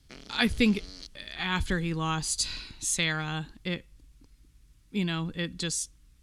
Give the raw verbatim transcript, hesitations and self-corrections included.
I think after he lost Sarah, it, you know, it just